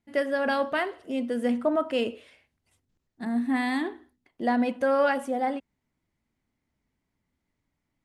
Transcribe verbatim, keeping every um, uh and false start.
¿Te has sobrado pan? Y entonces como que, ajá, la meto hacia la